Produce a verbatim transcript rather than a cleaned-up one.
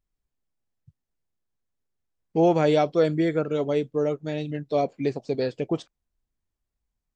ओ भाई, आप तो एमबीए कर रहे हो भाई, प्रोडक्ट मैनेजमेंट तो आपके लिए सबसे बेस्ट है कुछ।